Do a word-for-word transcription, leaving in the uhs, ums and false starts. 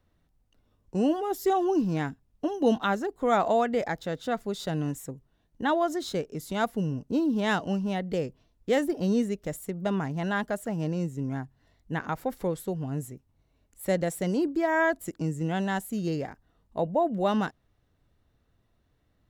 Nwumasua ho hia, mbom adze kor a ɔwɔ dɛ akyerɛkyerɛfo hyɛ no nsew na wɔdze hyɛ esuafo mu nhia a ohia dɛ yɛdze enyidzi kɛse bɛma hɛn ankasa hɛn ndzennua na afofor so hɔn dze. Sɛ dasani biara te ndzennua no ase yie a, ɔbɔboa ma